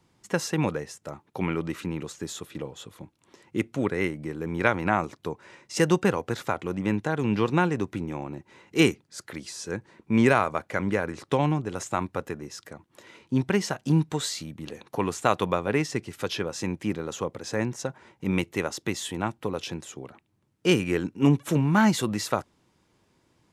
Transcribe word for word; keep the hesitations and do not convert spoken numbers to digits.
Sta assai modesta, come lo definì lo stesso filosofo. Eppure Hegel mirava in alto, si adoperò per farlo diventare un giornale d'opinione e, scrisse, mirava a cambiare il tono della stampa tedesca. Impresa impossibile, con lo Stato bavarese che faceva sentire la sua presenza e metteva spesso in atto la censura. Hegel non fu mai soddisfatto